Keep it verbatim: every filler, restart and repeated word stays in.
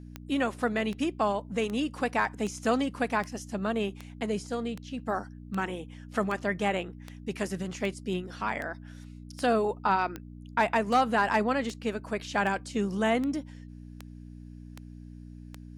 you know, for many people, they need quick, ac- they still need quick access to money, and they still need cheaper money from what they're getting because of interest rates being higher. So um, I, I love that. I want to just give a quick shout out to Lend